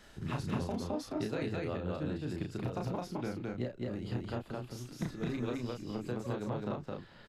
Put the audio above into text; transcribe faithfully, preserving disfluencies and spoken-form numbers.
Hast du das auch was? Ja, sag ich, sag ich, ja, natürlich. Es gibt was, was machst du denn? Ja, ja, ich habe gerade versucht zu überlegen, was ich das letzte Mal gemacht habe.